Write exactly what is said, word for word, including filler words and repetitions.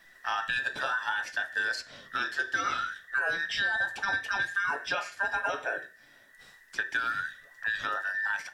I'll be the co-host of this, and today, Great Chat of twenty twenty-four, just for the record. Today, we have a nice